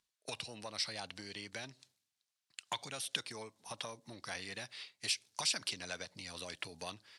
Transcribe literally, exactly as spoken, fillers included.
otthon van a saját bőrében, akkor az tök jól hat a munkahelyére, és azt sem kéne levetnie az ajtóban,